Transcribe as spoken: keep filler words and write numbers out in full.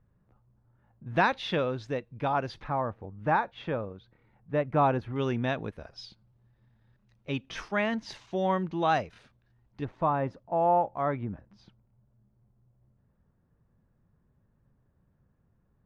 That shows that God is powerful. That shows that God has really met with us. A transformed life defies all arguments.